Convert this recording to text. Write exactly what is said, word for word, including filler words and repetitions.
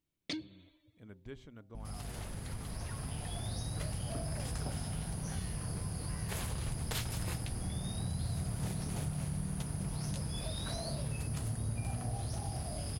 In addition to going out there.